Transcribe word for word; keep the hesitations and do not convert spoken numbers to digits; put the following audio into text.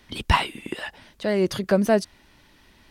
les pas eu, tu vois, des trucs comme ça.